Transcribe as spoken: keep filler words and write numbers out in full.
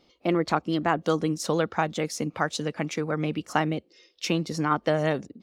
and we're talking about building solar projects in parts of the country where maybe climate change is not the